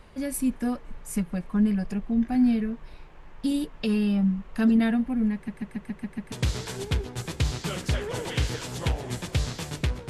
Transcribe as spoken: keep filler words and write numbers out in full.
payasito se fue con el otro compañero y eh, caminaron por una caca, caca, caca, caca.